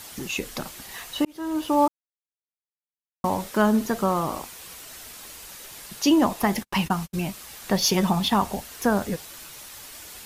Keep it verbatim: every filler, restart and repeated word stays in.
自学的。所以就是说，哦，跟这个精油在这个配方里面的协同效果，这有